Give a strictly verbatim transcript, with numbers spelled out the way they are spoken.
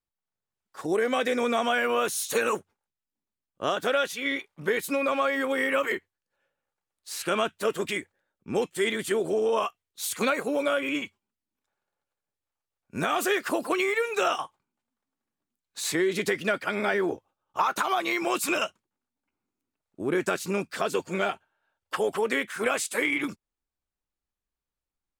これまでの名前は捨てろ。新しい別の名前を選べ。捕まった時持っている情報は少ない方がいい。なぜここにいるんだ。政治的な考えを頭に持つな。俺たちの家族がここで暮らしている。